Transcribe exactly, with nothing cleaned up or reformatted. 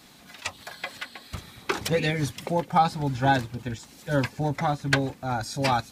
There's four possible drives, but there's or four possible uh, slots,